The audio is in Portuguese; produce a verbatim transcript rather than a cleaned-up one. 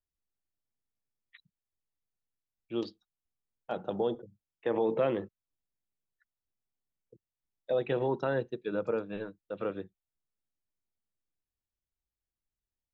Justo. Ah, tá bom então. Quer voltar, né? Ela quer voltar, né, T P? Dá pra ver, né? Dá pra ver.